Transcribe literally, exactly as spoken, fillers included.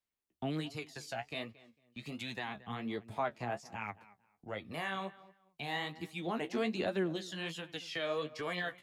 Only takes a second. You can do that on your podcast app right now. And if you want to join the other listeners of the show, join our